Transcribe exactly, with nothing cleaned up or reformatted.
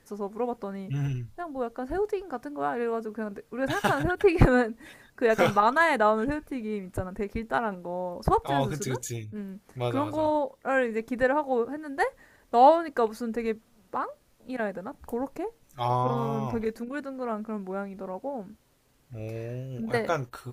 있어서 물어봤더니 음. 그냥 뭐 약간 새우튀김 같은 거야 이래가지고 그냥 우리가 생각하는 새우튀김은 그 약간 만화에 나오는 새우튀김 있잖아. 되게 길다란 거 소합집에서 어, 그치, 쓰는 그치. 음. 맞아, 그런 맞아. 거를 이제 기대를 하고 했는데 나오니까 무슨 되게 빵이라 해야 되나? 그렇게 아. 그런 되게 둥글둥글한 그런 모양이더라고. 오, 근데, 약간 그